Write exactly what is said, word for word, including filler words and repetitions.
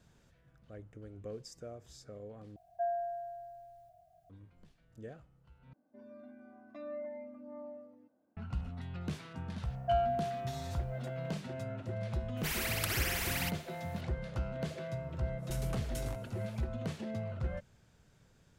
like doing boat stuff. So um, um yeah.